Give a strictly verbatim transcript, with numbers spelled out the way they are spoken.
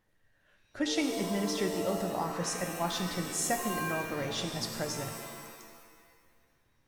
Cushing administered the oath of office at Washington's second inauguration as president.